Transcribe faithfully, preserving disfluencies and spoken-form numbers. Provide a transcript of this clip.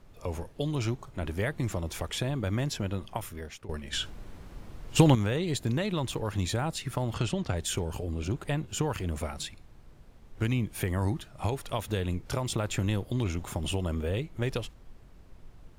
over onderzoek naar de werking van het vaccin bij mensen met een afweerstoornis. ZonMW is de Nederlandse organisatie van gezondheidszorgonderzoek en zorginnovatie. Benien Vingerhoed, hoofdafdeling translationeel onderzoek van ZonMW, weet als